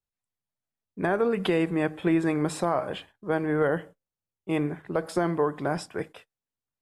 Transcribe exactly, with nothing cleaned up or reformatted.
Natalie gave me a pleasing massage when we were in Luxembourg last week.